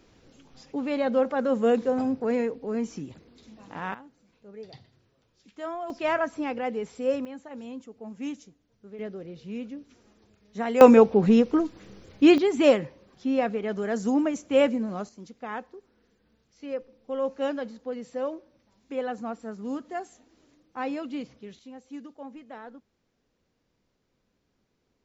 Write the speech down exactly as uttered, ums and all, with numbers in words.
o vereador Padovan, que eu não conhecia. Tá? Muito obrigada. Então, eu quero, assim, agradecer imensamente o convite do vereador Egídio, já leu o meu currículo, e dizer que a vereadora Zuma esteve no nosso sindicato, se colocando à disposição pelas nossas lutas. Aí eu disse que eu tinha sido convidado